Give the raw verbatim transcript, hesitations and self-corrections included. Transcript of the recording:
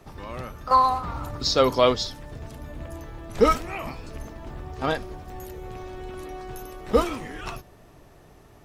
Oh. So close. Damn it.